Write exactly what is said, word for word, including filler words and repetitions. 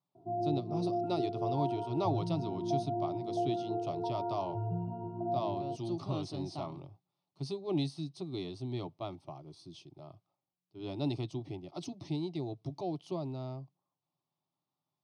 真的，他说那有的房东会觉得说，那我这样子我就是把那个税金转嫁到到租客身上了。可是问题是这个也是没有办法的事情啊，对不对？那你可以租便宜点啊，租便宜点我不够赚啊。